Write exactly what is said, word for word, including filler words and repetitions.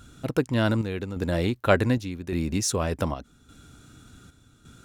യഥാർത്ഥജ്ഞാനം നേടുന്നതിനായി കഠിനജീവിതരീതി സ്വായത്തമാക്കി.